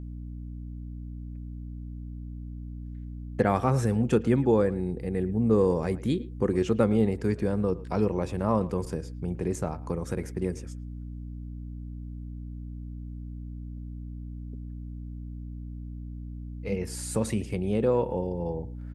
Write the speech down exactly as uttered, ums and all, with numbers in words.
¿Trabajás hace mucho tiempo en, en el mundo I T? Porque yo también estoy estudiando algo relacionado, entonces me interesa conocer experiencias. Eh, ¿sos ingeniero o,